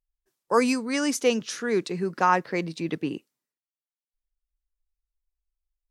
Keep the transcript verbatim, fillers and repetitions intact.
Or are you really staying true to who God created you to be?